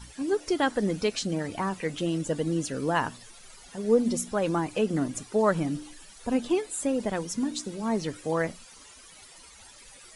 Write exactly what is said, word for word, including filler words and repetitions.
I looked it up in the dictionary after James Ebenezer left. I wouldn't display my ignorance before him, but I can't say that I was much the wiser for it.